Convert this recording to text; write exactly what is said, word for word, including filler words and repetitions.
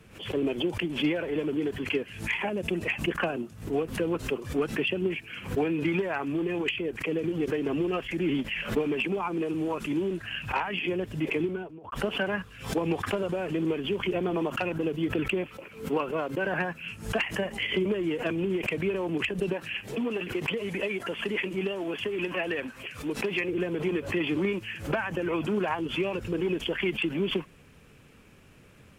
المرزوقي زيارة إلى مدينة الكاف. حالة الاحتقان والتوتر والتشنج واندلاع مناوشات كلامية بين مناصريه ومجموعة من المواطنين عجلت بكلمة مختصرة ومقتضبة للمرزوقي أمام مقر بلدية الكاف وغادرها تحت حماية أمنية كبيرة ومشددة دون الإدلاء بأي تصريح إلى وسائل الإعلام، متجها إلى مدينة تاجروين بعد العدول عن زيارة مدينة سخيت سيد يوسف